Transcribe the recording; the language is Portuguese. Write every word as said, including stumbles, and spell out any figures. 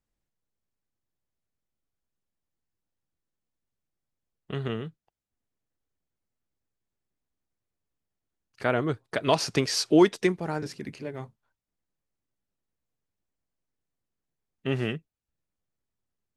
Uhum. Caramba. Ca- Nossa, tem s- oito temporadas, que, que legal. Uhum.